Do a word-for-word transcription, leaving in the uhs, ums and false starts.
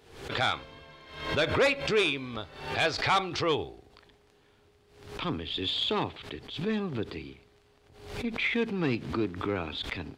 Come. The great dream has come true. Pumice is soft, it's velvety. It should make good grass country.